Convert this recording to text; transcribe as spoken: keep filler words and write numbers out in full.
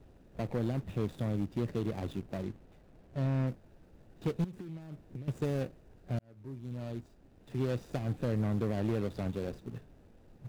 و کلا پرسونالیتی خیلی عجیب دارید که این فیلم هم مثل بوگی نایت توی سان فرناندو ولی لس آنجلس بوده.